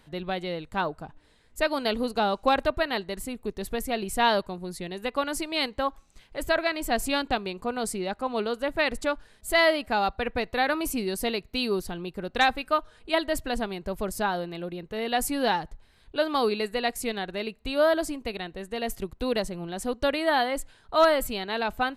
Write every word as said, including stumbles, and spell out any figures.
del Valle del Cauca. Según el Juzgado Cuarto Penal del Circuito Especializado con funciones de conocimiento, esta organización, también conocida como los de Fercho, se dedicaba a perpetrar homicidios selectivos, al microtráfico y al desplazamiento forzado en el oriente de la ciudad. Los móviles del accionar delictivo de los integrantes de la estructura, según las autoridades, obedecían al afán